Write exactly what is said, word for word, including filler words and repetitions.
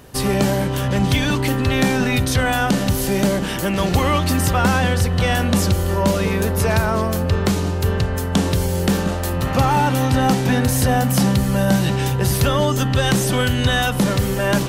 And you could nearly drown in fear, and the world conspires again to pull you down. Bottled up in sentiment, as though the best were never meant.